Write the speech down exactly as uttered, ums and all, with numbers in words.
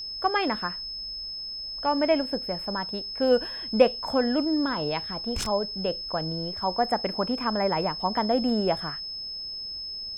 ก็ไม่นะคะก็ไม่ได้รู้สึกเสียสมาธิคือเด็กคนรุ่นใหม่อะค่ะที่เขาเด็กกว่านี้เขาก็จะเป็นคนที่ทำอะไรหลายอย่างพร้อมกันได้ดีอะค่ะ